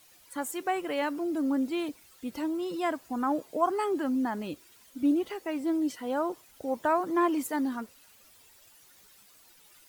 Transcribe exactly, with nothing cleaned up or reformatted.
सासे बायग्राया बुंदोंमोन दि बिथांनि इयारफनाव अर नांदों होननानै। बिनि थाखाय जोंनि सायाव कर्टआव नालिस जानो हागौ।